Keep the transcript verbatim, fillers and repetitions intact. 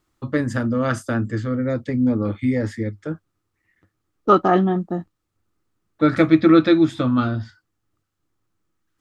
pensando bastante sobre la tecnología, ¿cierto? Totalmente. ¿Cuál capítulo te gustó más?